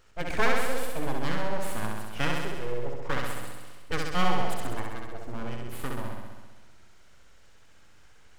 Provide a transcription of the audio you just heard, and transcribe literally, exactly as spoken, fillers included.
The crisis in the narrow sense has to do with pricing. There's always connected with money for more.